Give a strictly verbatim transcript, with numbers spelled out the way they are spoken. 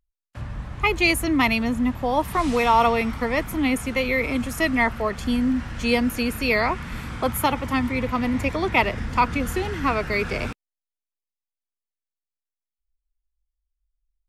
Hi Jason, my name is Nicole from Wade Auto in Crivets, and I see that you're interested in our fourteen G M C Sierra. Let's set up a time for you to come in and take a look at it. Talk to you soon. Have a great day.